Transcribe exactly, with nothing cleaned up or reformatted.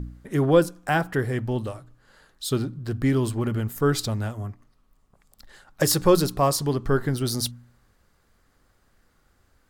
It was after Hey Bulldog, so the, the Beatles would have been first on that one. I suppose it's possible that Perkins was inspired